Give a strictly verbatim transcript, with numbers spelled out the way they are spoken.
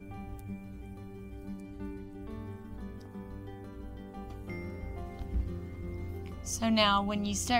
So now when you start